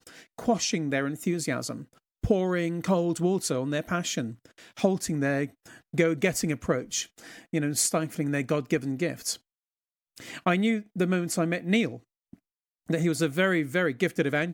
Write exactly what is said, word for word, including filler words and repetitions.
quashing their enthusiasm, pouring cold water on their passion, halting their go-getting approach, you know, stifling their God-given gift. I knew the moment I met Neil that he was a very, very gifted evangelist.